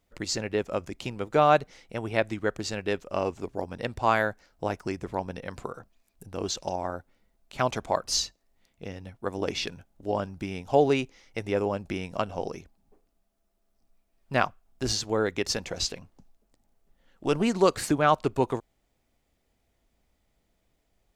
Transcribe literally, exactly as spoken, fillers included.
representative of the kingdom of God, and we have the representative of the Roman Empire, likely the Roman emperor. And those are counterparts in Revelation, one being holy and the other one being unholy. Now, this is where it gets interesting. When we look throughout the book of